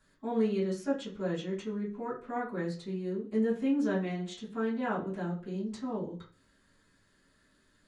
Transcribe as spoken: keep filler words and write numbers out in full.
Only it is such a pleasure to report progress to you in the things I manage to find out without being told.